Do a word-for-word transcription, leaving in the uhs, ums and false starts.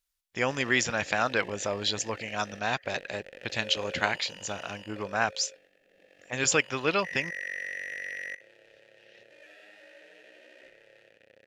The only reason I found it was I was just looking on the map at, at potential attractions on, on Google Maps. And just like the little thing.